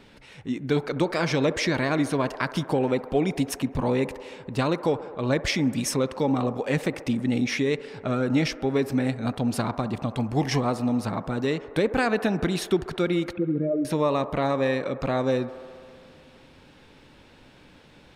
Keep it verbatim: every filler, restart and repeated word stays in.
Dokáže lepšie realizovať akýkoľvek politický projekt ďaleko lepším výsledkom alebo efektívnejšie, než povedzme na tom západe, na tom buržoáznom západe. To je práve ten prístup, ktorý, ktorý realizovala práve, práve